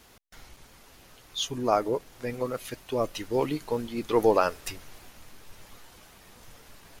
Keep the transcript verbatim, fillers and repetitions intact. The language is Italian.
Sul lago vengono effettuati voli con gli idrovolanti.